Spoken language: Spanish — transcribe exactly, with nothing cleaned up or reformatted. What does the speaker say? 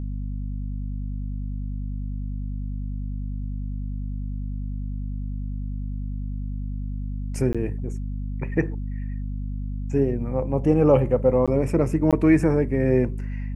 Sí, es- sí, no, no tiene lógica, pero debe ser así como tú dices de que